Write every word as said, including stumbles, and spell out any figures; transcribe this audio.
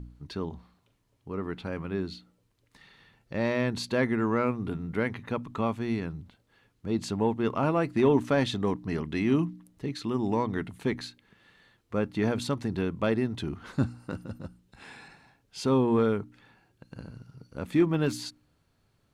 until whatever time it is, and staggered around and drank a cup of coffee and made some oatmeal. I like the old-fashioned oatmeal. Do you? It takes a little longer to fix, but you have something to bite into. So uh, uh, a few minutes